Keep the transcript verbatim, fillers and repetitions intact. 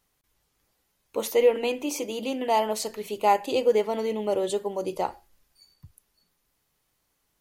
Posteriormente i sedili non erano sacrificati e godevano di numerose comodità.